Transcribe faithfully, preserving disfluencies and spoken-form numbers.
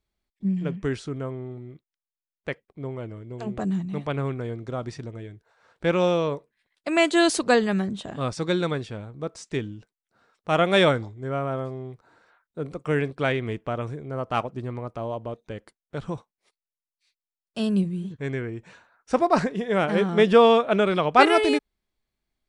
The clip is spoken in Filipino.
mm-hmm. nag-pursue ng tech nung ano, nung, panahon, nung panahon na yun. Grabe sila ngayon. Pero, eh, medyo sugal naman siya. Ah, sugal naman siya. But still, parang ngayon, di ba, parang the current climate, parang natatakot din yung mga tao about tech. Pero, anyway. Anyway. Sa pa ba? Uh, medyo, ano rin ako. Paano natin